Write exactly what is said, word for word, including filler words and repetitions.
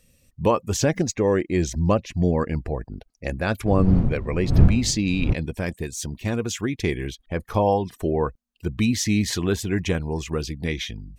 But the second story is much more important, and that's one that relates to B C and the fact that some cannabis retailers have called for the B C Solicitor General's resignation.